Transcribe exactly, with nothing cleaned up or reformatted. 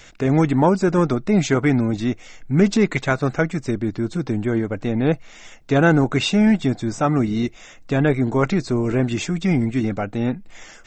대우지 마오쩌둥도 땡쇼베 농지 메제 그 차선 탑주 제베도 주된죠 요바데네 대나노 그 신유진주 삼루이 대나긴 거티조 렘지 슈진 윤주인 바덴